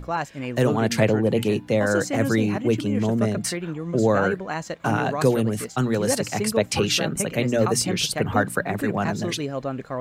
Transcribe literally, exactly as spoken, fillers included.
class in a I don't want to try to litigate their every waking moment or uh, go in with unrealistic expectations. Like I know this year's just been hard for everyone. And there's